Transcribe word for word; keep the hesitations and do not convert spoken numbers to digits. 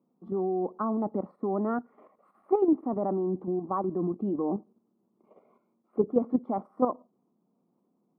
a una persona senza veramente un valido motivo? Se ti è successo,